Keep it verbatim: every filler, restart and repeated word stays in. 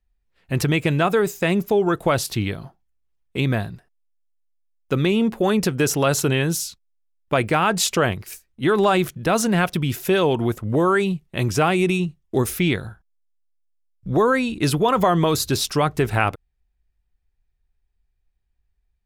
and to make another thankful request to you. Amen. The main point of this lesson is, by God's strength, your life doesn't have to be filled with worry, anxiety, or fear. Worry is one of our most destructive habits.